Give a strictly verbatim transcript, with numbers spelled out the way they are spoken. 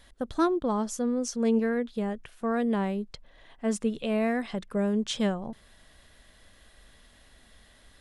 The plum blossoms lingered yet for a night, as the air had grown chill.